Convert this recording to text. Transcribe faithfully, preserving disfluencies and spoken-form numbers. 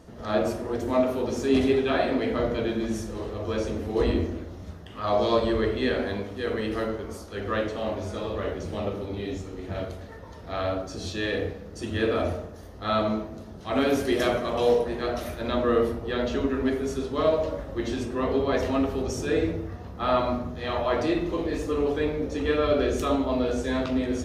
Uh, it's, it's wonderful to see you here today, and we hope that it is a blessing for you uh, while you are here. And yeah, we hope it's a great time to celebrate this wonderful news that we have uh, to share together. Um, I notice we have a whole a number of young children with us as well, which is always wonderful to see. Um, now, I did put this little thing together. There's some on the sound near the